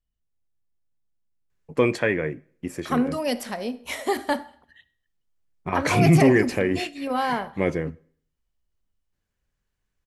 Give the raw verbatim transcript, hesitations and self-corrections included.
어떤 차이가 이- 있으신가요? 감동의 차이? 아, 감동의 차이 그 감동의 차이. 분위기와 맞아요.